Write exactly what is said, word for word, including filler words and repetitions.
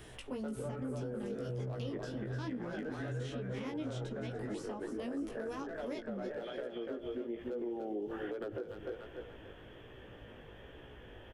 Between seventeen ninety and eighteen hundred, she managed to make herself known throughout Britain.